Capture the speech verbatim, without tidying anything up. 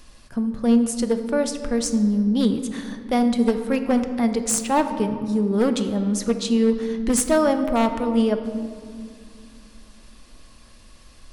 complaints to the first person you meet, than to the frequent and extravagant eulogiums which you bestow improperly upon